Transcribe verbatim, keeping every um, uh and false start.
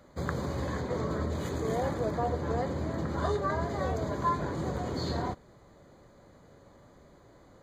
bread.